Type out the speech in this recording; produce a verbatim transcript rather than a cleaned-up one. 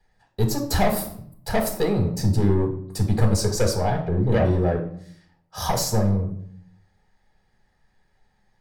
it's a tough, tough thing to do to become a successful actor. You're gonna yeah. be like hustling